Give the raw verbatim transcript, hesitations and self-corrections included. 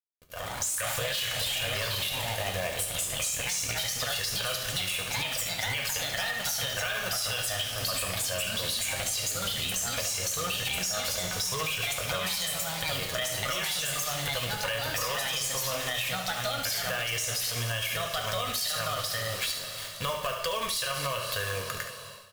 Там, с кафешек, с шавермочными и так далее. Здравствуйте, еще некоторые нравятся, нравятся, потом присаживаются, все слушают, все слушают, потом ты слушаешь, потом стремишься, потом ты про это просто вспоминаешь. Да, если вспоминаешь, но потом все равно ты... Но потом все равно ты...